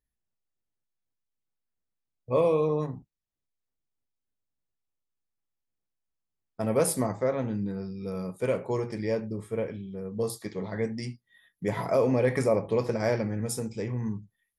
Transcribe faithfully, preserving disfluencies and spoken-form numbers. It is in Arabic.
اه، انا بسمع فعلا ان الفرق كرة اليد وفرق الباسكت والحاجات دي بيحققوا مراكز على بطولات العالم. يعني مثلا تلاقيهم